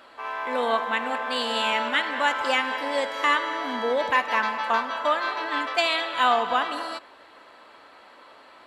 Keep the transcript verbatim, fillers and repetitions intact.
โลกมนุษย์นี่มันบ่เที่ยงคือทำบุพกรรมของคนแต่งเอาบ่มี